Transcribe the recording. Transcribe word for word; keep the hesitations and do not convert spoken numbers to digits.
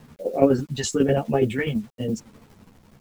I was just living out my dream. And